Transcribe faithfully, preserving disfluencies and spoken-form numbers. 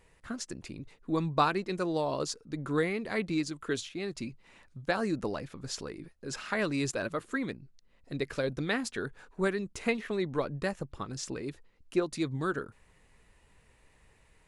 Constantine, who embodied into laws the grand ideas of Christianity, valued the life of a slave as highly as that of a freeman, and declared the master who had intentionally brought death upon a slave guilty of murder.